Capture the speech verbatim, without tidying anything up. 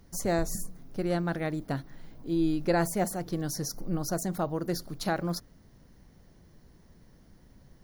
Gracias, querida Margarita, y gracias a quienes nos, nos hacen favor de escucharnos.